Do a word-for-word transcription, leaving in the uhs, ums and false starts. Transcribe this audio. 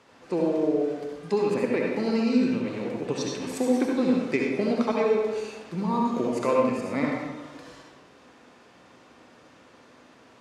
とどうですか、やっぱりこのね、イーブの上に落としていきます。そうすることによって、この壁をうまくこう使うんですよね。